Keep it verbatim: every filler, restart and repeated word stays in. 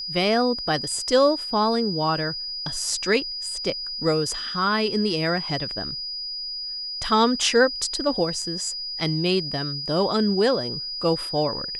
Veiled by the still falling water, a straight stick rose high in the air ahead of them. Tom chirped to the horses and made them, though unwilling, go forward.